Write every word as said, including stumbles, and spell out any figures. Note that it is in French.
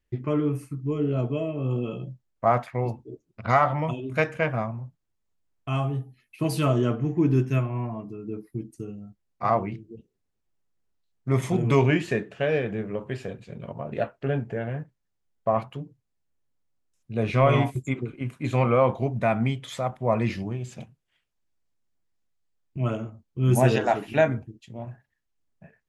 Et pas le football là-bas. euh, Pas trop. ah Rarement, oui. très très rarement. Ah oui. Je pense qu'il y a, il y a beaucoup de terrains de, de foot. euh, Ah oui. Le foot de rue, c'est très développé, c'est c'est normal. Il y a plein de terrains partout. Les gens, Ouais, en ils, fait, ils, c'est- ils- ils ont leur groupe d'amis, tout ça, pour aller jouer, ça. ouais, ouais, Moi, j'ai c'est la c'est flemme, beaucoup. tu vois.